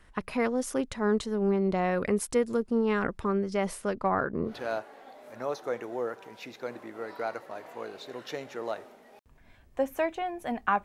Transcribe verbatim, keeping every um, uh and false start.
I carelessly turned to the window and stood looking out upon the desolate garden. Uh, I know it's going to work, and she's going to be very gratified for this. It'll change her life. The surgeons and